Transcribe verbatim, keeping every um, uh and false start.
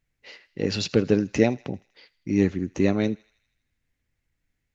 Eso es perder el tiempo y definitivamente